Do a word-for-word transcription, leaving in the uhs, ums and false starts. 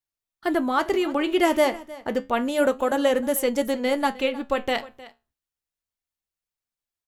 அந்த மாத்திரைய முழுங்கிடாத, அது பன்னியோட குடல்ல இருந்து செஞ்சதுன்னு நான் கேள்விப்பட்டேன்.